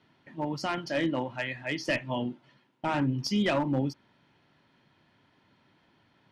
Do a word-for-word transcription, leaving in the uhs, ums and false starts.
澳山仔路係喺石澳，但唔知有冇